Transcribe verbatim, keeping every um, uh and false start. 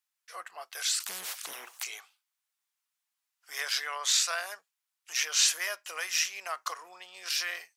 od mateřské školky. Věřilo se, že svět leží na krunýři